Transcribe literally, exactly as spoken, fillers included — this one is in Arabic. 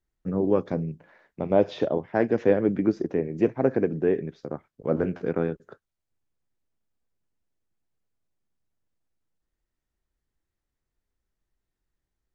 ان هو كان ما ماتش او حاجه فيعمل بيه جزء تاني. دي الحركه اللي بتضايقني بصراحه، ولا انت ايه رايك؟